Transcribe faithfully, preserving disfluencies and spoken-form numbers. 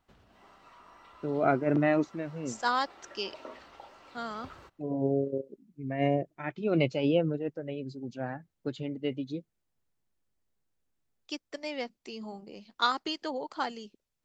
तो अगर मैं उसमें हूँ सात के। हाँ। तो मैं आठ ही होने चाहिए, मुझे तो नहीं सूझ रहा है, कुछ हिंट दे दीजिए। कितने व्यक्ति होंगे, आप ही तो हो खाली।